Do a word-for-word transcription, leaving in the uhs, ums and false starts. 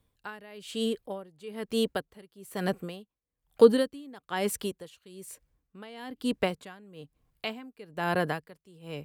آرائشی اور جہتی پتھر کی صنعت میں قدرتی نقائص کی تشخیص معیار کی پہچان میں اہم کردار ادا کرتی ہے۔